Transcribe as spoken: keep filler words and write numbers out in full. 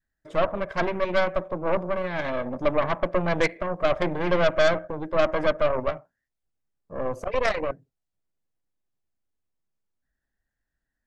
चौक में खाली मिल रहा है तब तो बहुत बढ़िया है। मतलब वहां पे तो मैं देखता हूँ काफी भीड़ रहता है, तू भी तो आता जाता होगा, तो सही रहेगा।